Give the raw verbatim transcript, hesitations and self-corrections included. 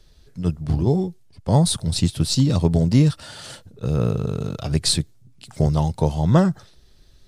Notre boulot, je pense, consiste aussi à rebondir euh, avec ce qu'on a encore en main